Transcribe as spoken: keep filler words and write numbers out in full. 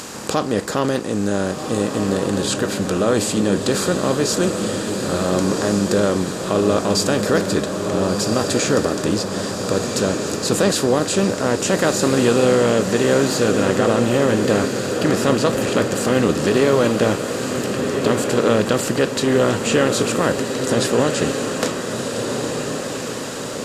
Pop me a comment in the, in the, in the description below if you know different, obviously. Um, and um, I'll, uh, I'll stand corrected, because uh, I'm not too sure about these. But uh, so thanks for watching. Uh, check out some of the other uh, videos uh, that I got on here, and uh, give me a thumbs up if you like the phone or the video, and uh, don't, uh, don't forget to uh, share and subscribe. Thanks for watching.